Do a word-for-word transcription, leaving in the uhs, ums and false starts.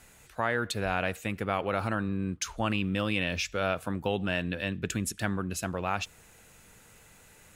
prior to that, I think about what one hundred twenty million-ish uh, from Goldman and between September and December last year.